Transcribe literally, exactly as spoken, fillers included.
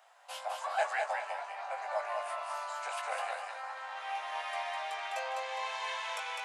Everybody, everybody, just go ahead.